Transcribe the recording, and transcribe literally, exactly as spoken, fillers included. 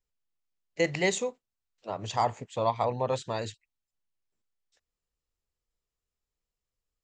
تدلسه؟ لا مش عارفه بصراحة، أول مرة أسمع اسمه.